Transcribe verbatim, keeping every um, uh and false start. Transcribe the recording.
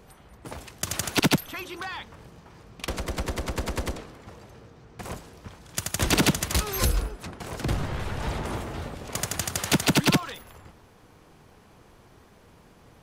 Changing back.